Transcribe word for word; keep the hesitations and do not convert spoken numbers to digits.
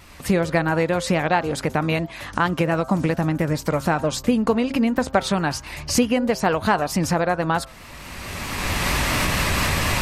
ganaderos y agrarios que también han quedado completamente destrozados. cinco mil quinientas personas siguen desalojadas sin saber además